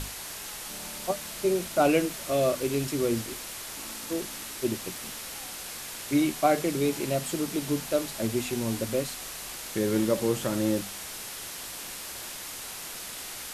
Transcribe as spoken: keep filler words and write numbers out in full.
और think talent uh, agency wisely. So, with it. We parted ways in absolutely good terms. I wish him all the best. Farewell का post आने